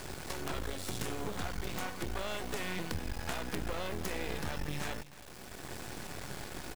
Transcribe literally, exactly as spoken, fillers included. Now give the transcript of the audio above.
I wish you happy, happy birthday. Happy birthday, happy, happy